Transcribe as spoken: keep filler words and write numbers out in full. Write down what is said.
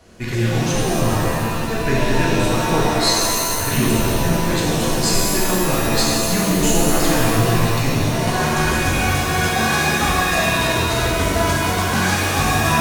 Queremos depende de los factores, aquellos documentos no suficientes caudales y un uso racional del líquido.